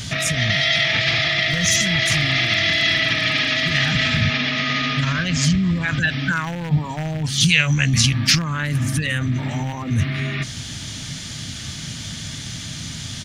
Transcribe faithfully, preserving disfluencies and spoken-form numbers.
So, listen to me. Yeah. Guys, you have that power over all humans. You drive them on.